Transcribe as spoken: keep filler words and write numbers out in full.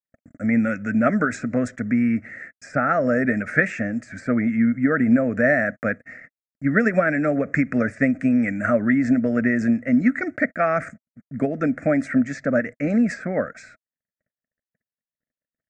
I mean, the, the number's supposed to be solid and efficient, so you, you already know that, but you really want to know what people are thinking and how reasonable it is, and, and you can pick off golden points from just about any source.